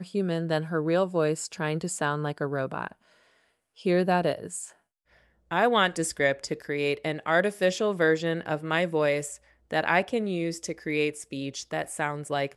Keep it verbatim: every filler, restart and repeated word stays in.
human than her real voice trying to sound like a robot. Here that is. I want Descript to create an artificial version of my voice that I can use to create speech that sounds like